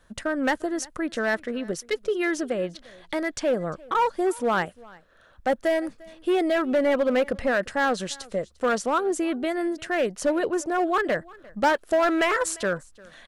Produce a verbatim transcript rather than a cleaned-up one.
turned Methodist preacher after he was fifty years of age and a tailor all his life. But then, he had never been able to make a pair of trousers to fit for as long as he had been in the trade, so it was no wonder. But for master!